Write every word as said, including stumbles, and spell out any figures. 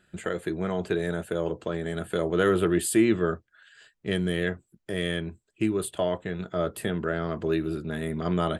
Trophy, went on to the N F L to play in the N F L. Well, there was a receiver in there, and he was talking, uh, Tim Brown, I believe is his name. I'm not a